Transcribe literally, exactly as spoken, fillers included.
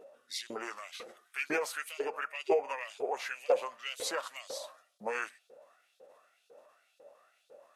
земли нашей. Пример святого преподобного очень важен для всех нас. Мы